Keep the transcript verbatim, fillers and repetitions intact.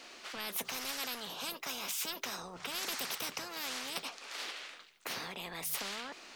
わずかながらに変化や進化を受け入れてきたとはいえ、これはそう